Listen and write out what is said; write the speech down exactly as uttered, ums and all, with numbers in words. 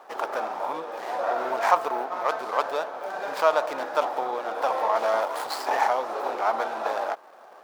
حقيقة مهم ونحضروا نعدوا العدة إن شاء الله كي ننطلقوا ننطلقوا على فصيحة ويكون العمل